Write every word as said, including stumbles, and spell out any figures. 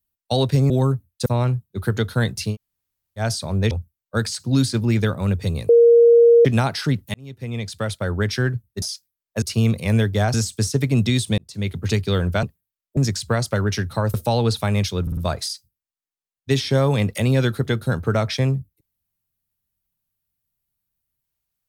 All opinions or on the Cryptocurrent team guests on this are exclusively their own opinions. Should not treat any opinion expressed by Richard as a team and their guests as a specific inducement to make a particular investment. Opinions expressed by Richard Carth follow his financial advice. This show and any other Cryptocurrent production